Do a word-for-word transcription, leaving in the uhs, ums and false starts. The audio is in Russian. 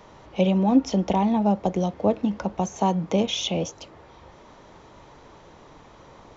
ремонт центрального подлокотника посад д шесть